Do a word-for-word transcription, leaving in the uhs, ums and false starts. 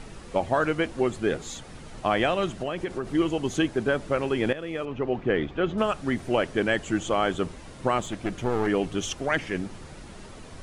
The heart of it was this. Ayala's blanket refusal to seek the death penalty in any eligible case does not reflect an exercise of prosecutorial discretion.